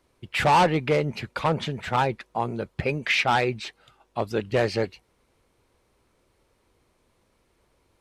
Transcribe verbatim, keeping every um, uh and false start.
He tried again to concentrate on the pink shades of the desert.